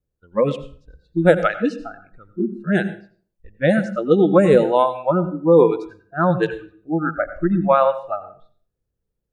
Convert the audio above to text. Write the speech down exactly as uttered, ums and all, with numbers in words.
The Rose Princess, who had by this time become good friends, advanced a little way along one of the roads and found that it was bordered by pretty wild flowers.